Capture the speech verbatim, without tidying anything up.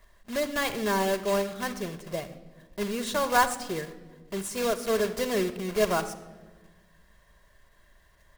Midnight and I are going hunting today, and you shall rest here and see what sort of dinner you can give us.